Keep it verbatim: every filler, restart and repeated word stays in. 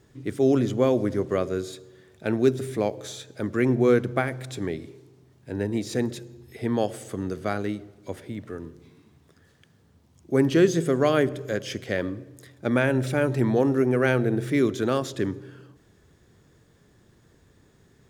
if all is well with your brothers and with the flocks, and bring word back to me." And then he sent him off from the valley of Hebron. When Joseph arrived at Shechem, a man found him wandering around in the fields and asked him,